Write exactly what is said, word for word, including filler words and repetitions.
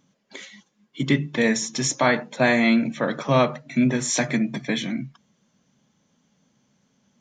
He did this despite playing for a club in the second division.